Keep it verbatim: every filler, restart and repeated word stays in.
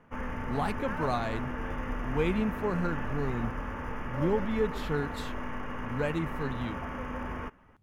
like a bride waiting for her groom, will be a church ready for you.